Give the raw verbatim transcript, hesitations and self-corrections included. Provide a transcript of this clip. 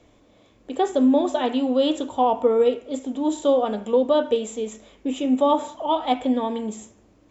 because the most ideal way to cooperate is to do so on a global basis which involves all economies